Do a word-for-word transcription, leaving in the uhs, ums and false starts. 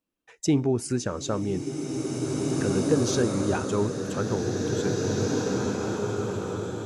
进步思想上面可能更胜于亚洲传统，就是